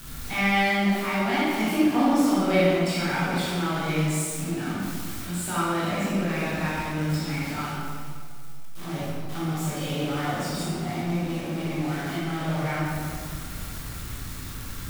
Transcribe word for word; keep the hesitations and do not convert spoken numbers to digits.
And I went, I think, almost all the way to Ventura, which from nowadays, you know, a solid, I think when I got back, I moved to Marathon, like, almost like eighty miles or something, maybe, maybe more, in my little round.